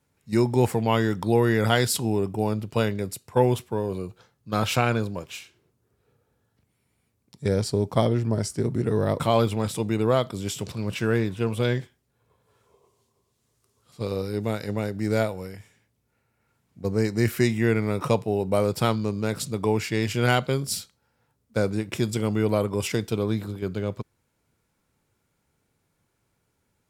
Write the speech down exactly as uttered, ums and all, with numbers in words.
you'll go from all your glory in high school to going to playing against pros, pros, and not shine as much. Yeah, so college might still be the route. College might still be the route because you're still playing with your age. You know what I'm saying? So it might it might be that way. But they, they figured in a couple, by the time the next negotiation happens, that the kids are going to be allowed to go straight to the league again. They're going to put